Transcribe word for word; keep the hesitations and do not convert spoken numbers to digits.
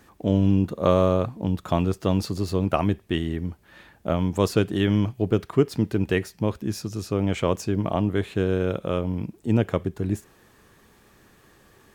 und, äh, und kann das dann sozusagen damit beheben. Ähm, was halt eben Robert Kurz mit dem Text macht, ist sozusagen, er schaut sich eben an, welche ähm, innerkapitalistischen